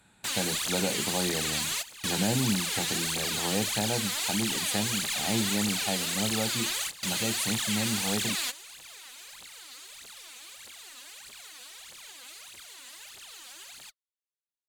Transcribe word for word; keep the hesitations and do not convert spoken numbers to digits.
اختلف، بدأ يتغير يعني. زمان كانت الهوايات فعلا بتخلي الإنسان عايز يعمل حاجة، إنما دلوقتي لما تلاقي تسعين في المية من الهوايات